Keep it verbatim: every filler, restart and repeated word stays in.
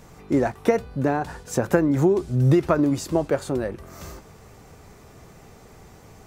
et la quête d'un certain niveau d'épanouissement personnel.